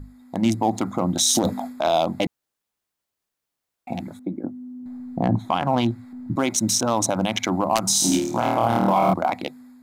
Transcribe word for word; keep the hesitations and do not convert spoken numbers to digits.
and these bolts are prone to slip uh, at hand or figure. And finally, brakes themselves have an extra rod sleeve right on the bottom bracket